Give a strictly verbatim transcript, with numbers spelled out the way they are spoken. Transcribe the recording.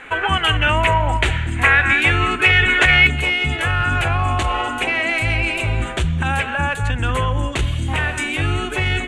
I wanna know, have you been making out okay? I'd like to know.